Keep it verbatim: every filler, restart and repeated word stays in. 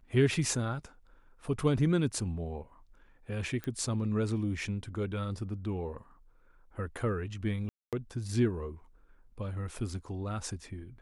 Here she sat for twenty minutes or more, ere she could summon resolution to go down to the door, her courage being lowered to zero by her physical lassitude.